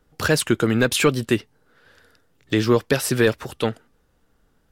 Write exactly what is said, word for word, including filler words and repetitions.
presque comme une absurdité. Les joueurs persévèrent pourtant.